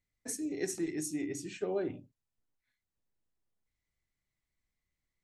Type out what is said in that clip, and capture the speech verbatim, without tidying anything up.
esse, esse, esse, esse show aí.